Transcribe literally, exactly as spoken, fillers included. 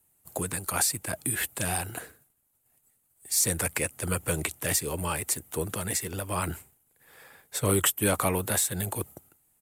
kuitenkaan sitä yhtään sen takia, että mä pönkittäisin omaa itsetuntoani sillä, vaan se on yksi työkalu tässä niin kuin